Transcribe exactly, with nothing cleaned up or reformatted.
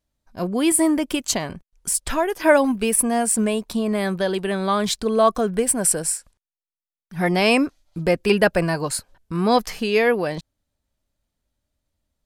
Wiz in the Kitchen started her own business making and delivering lunch to local businesses. Her name, Betilda Penagos, moved here when